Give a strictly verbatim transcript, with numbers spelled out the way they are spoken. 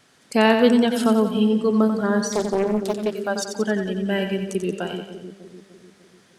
ކައިވެންޏަށްފަހު ހިންގުމަށް ހާސްވެ ބޮޅުންތަކެތި ފަސްކުރަން ނިންމައިގެން ތިބި ބައެއް